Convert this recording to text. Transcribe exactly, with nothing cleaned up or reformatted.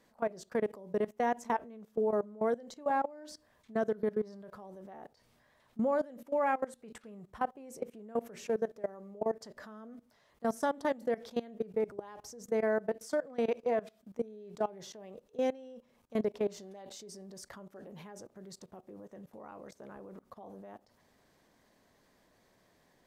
quite as critical. But if that's happening for more than two hours, another good reason to call the vet. More than four hours between puppies, if you know for sure that there are more to come. Now, sometimes there can be big lapses there, but certainly if the dog is showing any indication that she's in discomfort and hasn't produced a puppy within four hours, then I would call the vet.